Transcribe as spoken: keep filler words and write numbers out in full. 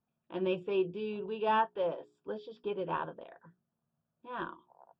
and they say, dude, we got this. Let's just get it out of there. Now,